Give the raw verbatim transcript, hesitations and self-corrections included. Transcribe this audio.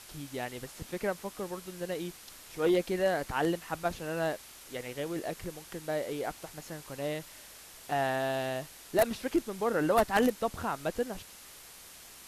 اكيد يعني. بس الفكره بفكر برضو ان انا ايه شويه كده اتعلم حبه، عشان انا يعني غاوي الاكل. ممكن بقى ايه افتح مثلا قناه آه لا مش فكره من بره، اللي هو اتعلم طبخ عامه، عشان